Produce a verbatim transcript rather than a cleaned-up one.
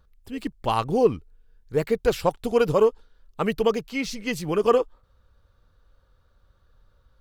তুমি কি পাগল? র‍্যাকেটটা শক্ত করে ধরো। আমি তোমাকে কি শিখিয়েছি মনে করো?